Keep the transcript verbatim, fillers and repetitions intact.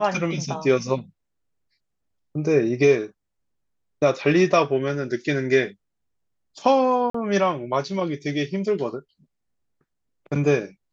많이 그러면서 뛴다. 뛰어서. 근데 이게 나 달리다 보면은 느끼는 게 처음이랑 마지막이 되게 힘들거든. 근데